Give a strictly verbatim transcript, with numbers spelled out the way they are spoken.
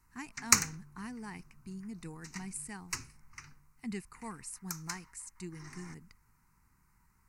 I own I like being adored myself, and of course one likes doing good.